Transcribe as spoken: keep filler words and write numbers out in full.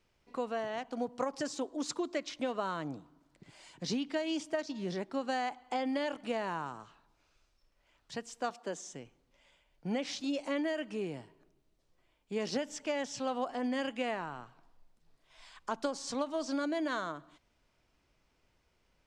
tomu procesu uskutečňování říkají staří Řekové energia. Představte si, dnešní energie je řecké slovo energia. A to slovo znamená